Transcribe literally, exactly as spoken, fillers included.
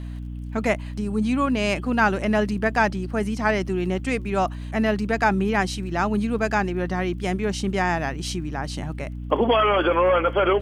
ဟုတ်ကဲ့ဒီဝန်ကြီးတို့နဲ့ခုနလို N L D ဘက်ကဒီဖွဲ့စည်းထားတဲ့သူတွေနဲ့တွေ့ပြီးတော့ N L D ဘက်ကမေးတာရှိပြီလားဝန်ကြီးတို့ဘက်ကနေပြီးတော့ဒါတွေပြန်ပြီးတော့ရှင်းပြရတာရှိပြီလားရှင်ဟုတ်ကဲ့အခုမှတော့ကျွန်တော်တို့ကနှစ်ဖက်